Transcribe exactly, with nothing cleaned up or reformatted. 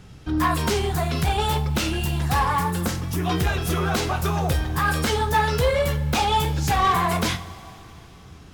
Arthur et les pirates qui reviennent sur leur bateau. Arthur, Manu et Jade.